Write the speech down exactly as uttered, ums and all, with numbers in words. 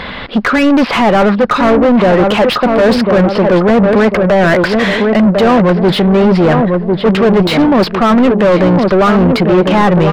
He craned his head out of the car window to catch the first glimpse of the red brick barracks and dome of the gymnasium, which were the two most prominent buildings belonging to the academy.